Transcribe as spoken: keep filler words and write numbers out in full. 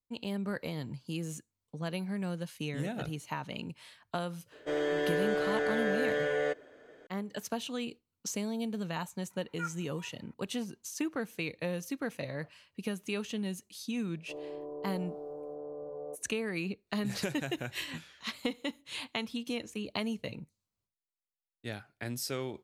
Amber in. He's letting her know the fear yeah. that he's having of getting caught unaware, and especially sailing into the vastness that is the ocean, which is super fair, uh, super fair because the ocean is huge and scary, and and he can't see anything. Yeah, and so